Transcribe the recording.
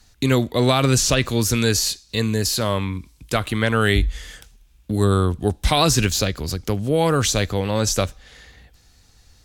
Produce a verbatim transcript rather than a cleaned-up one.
you know, a lot of the cycles in this in this um, documentary were were positive cycles, like the water cycle and all this stuff.